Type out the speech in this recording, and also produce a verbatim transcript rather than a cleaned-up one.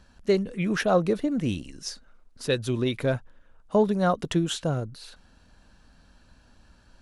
"Then you shall give him these," said Zuleika, holding out the two studs.